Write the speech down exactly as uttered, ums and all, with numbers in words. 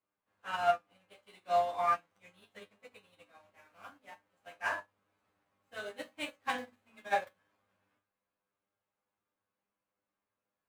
um, and get you to go on your knee. So you can pick a knee to go down on. Yeah, just like that. So in this case, kind of think about